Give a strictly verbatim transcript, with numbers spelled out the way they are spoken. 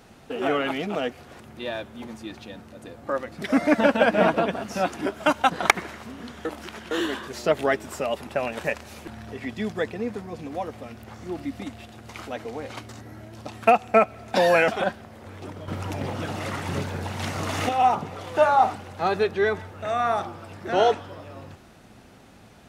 You know what I mean? Like. Yeah, you can see his chin. That's it. Perfect. Perfect. This stuff writes itself. I'm telling you. Okay. If you do break any of the rules in the waterfront, you will be beached like a whale. How's it, Drew? Ah, cold?